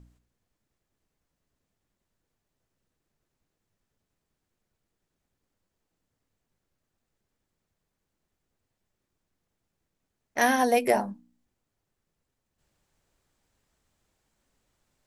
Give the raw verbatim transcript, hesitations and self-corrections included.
Ah, legal.